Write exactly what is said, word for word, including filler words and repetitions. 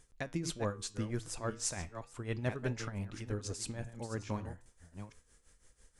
At these words, the youth's heart sank, for he had never been trained either as a smith or a joiner.